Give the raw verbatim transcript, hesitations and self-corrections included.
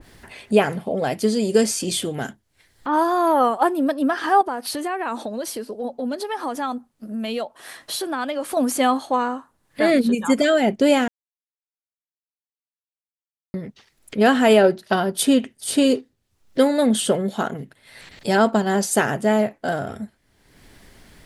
染红了，就是一个习俗嘛。哦啊，你们你们还要把指甲染红的习俗？我我们这边好像没有，是拿那个凤仙花染嗯，指甲。你知道哎，对呀。然后还有呃，去去弄弄雄黄，然后把它撒在呃